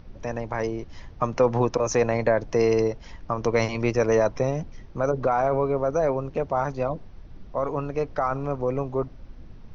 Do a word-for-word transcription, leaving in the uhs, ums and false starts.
कहते हैं नहीं भाई, हम तो भूतों से नहीं डरते, हम तो कहीं भी चले जाते हैं। मैं तो गायब होके पता है उनके पास जाऊं और उनके कान में बोलूं गुड